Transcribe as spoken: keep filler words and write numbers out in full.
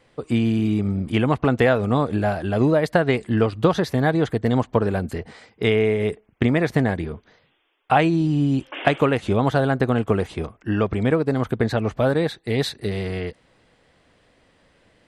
Y, y lo hemos planteado, ¿no? La, la duda esta de los dos escenarios que tenemos por delante. Eh, primer escenario, hay, hay colegio, vamos adelante con el colegio. Lo primero que tenemos que pensar los padres es... Eh,